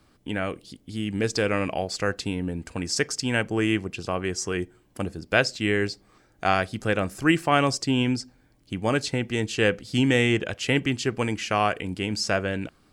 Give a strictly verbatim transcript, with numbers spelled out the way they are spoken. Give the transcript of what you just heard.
You know, he, he missed out on an all-star team in twenty sixteen, I believe, which is obviously one of his best years. Uh, he played on three finals teams. He won a championship. He made a championship-winning shot in Game seven.